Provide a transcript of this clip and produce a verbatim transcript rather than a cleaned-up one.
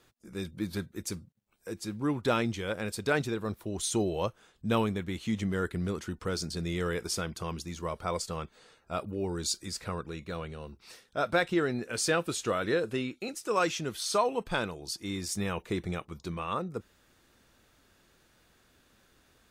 there's, it's a it's a it's a real danger, and it's a danger that everyone foresaw, knowing there'd be a huge American military presence in the area at the same time as the Israel-Palestine uh, war is is currently going on. Uh, back here in uh, South Australia, the installation of solar panels is now keeping up with demand. The